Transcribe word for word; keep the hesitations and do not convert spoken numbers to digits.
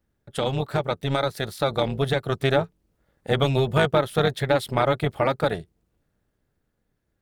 ଚୌମୁଖା ପ୍ରତିମାର ଶୀର୍ଷ ଗମ୍ବୁଜାକୃତିର ଏବଂ ଉଭୟ ପାର୍ଶ୍ୱରେ ଛିଡ଼ା ସ୍ମାରକୀ ଫଳକରେ